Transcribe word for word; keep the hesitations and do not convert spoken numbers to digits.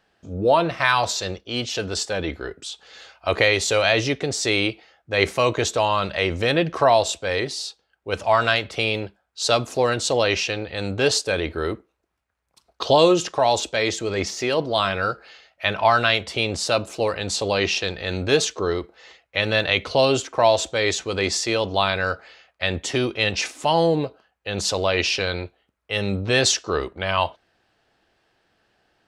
one house in each of the study groups. Okay, so as you can see, they focused on a vented crawl space with R nineteen subfloor insulation in this study group, closed crawl space with a sealed liner and R nineteen subfloor insulation in this group, and then a closed crawl space with a sealed liner and two inch foam insulation in this group. Now,